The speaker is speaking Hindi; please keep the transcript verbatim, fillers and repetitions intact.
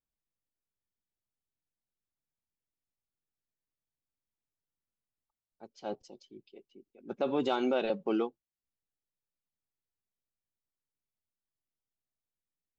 अच्छा अच्छा, ठीक है ठीक है, मतलब वो जानवर है, बोलो।